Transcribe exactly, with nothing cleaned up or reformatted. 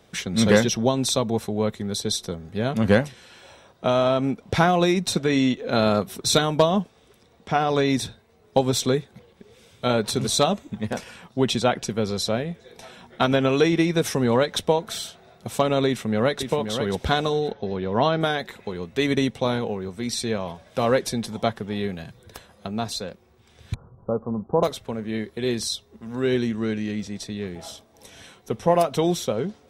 So okay. it's just one subwoofer working the system, yeah? Okay. Um, power lead to the uh, soundbar, power lead, obviously, uh, to the sub, yeah. which is active, as I say, and then a lead either from your Xbox, a phono lead from your Xbox, from your or Xbox. your panel, or your iMac, or your D V D player, or your V C R, direct into the back of the unit, and that's it. So from a product's point of view, it is really, really easy to use. The product also